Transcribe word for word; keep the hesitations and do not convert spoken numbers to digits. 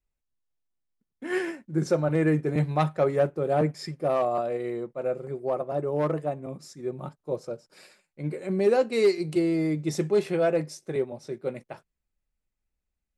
De esa manera y tenés más cavidad torácica eh, para resguardar órganos y demás cosas. En, me da que, que, que se puede llegar a extremos eh, con estas